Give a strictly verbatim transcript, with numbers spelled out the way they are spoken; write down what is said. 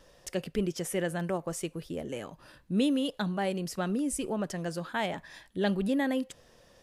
katika kipindi cha Sera za Ndoa kwa siku hii ya leo. Mimi ambaye ni msimamizi wa matangazo haya, langu jina naitwa